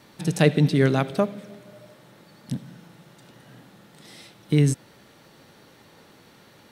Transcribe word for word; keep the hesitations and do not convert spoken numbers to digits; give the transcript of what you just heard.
to type into your laptop is